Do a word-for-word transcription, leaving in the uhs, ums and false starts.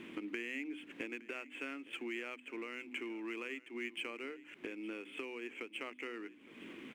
beings, and in that sense we have to learn to relate to each other. And uh, so if a charter